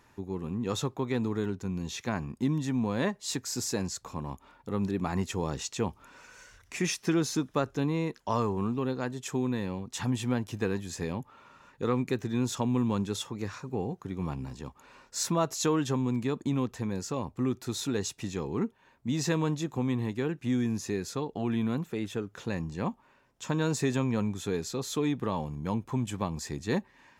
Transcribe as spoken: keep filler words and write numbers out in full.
고른 여섯 곡의 노래를 듣는 시간, 임진모의 식스센스 코너. 여러분들이 많이 좋아하시죠? 큐시트를 쓱 봤더니 아유, 오늘 노래가 아주 좋으네요. 잠시만 기다려주세요. 여러분께 드리는 선물 먼저 소개하고 그리고 만나죠. 스마트 저울 전문기업 이노템에서 블루투스 레시피 저울, 미세먼지 고민 해결 뷰인스에서 올인원 페이셜 클렌저, 천연세정연구소에서 소이브라운 명품 주방세제,